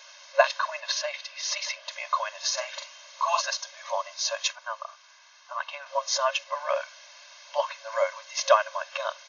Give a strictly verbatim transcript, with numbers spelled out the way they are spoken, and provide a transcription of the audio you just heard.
That coin of safety, ceasing to be a coin of safety, caused us to move on in search of another, and I came upon Sergeant Moreau, blocking the road with his dynamite gun.